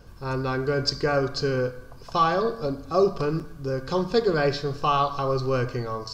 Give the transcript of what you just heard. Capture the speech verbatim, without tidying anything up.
And I'm going to go to File and open the configuration file I was working on.